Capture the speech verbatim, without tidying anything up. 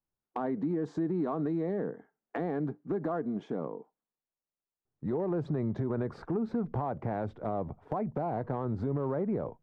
Idea City on the Air, and The Garden Show. You're listening to an exclusive podcast of Fight Back on Zoomer Radio.